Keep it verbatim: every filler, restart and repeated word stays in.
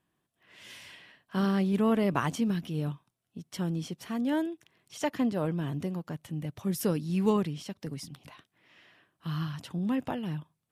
아, 일월의 마지막이에요. 이천이십사 년 시작한 지 얼마 안 된 것 같은데 벌써 이월이 시작되고 있습니다. 아, 정말 빨라요.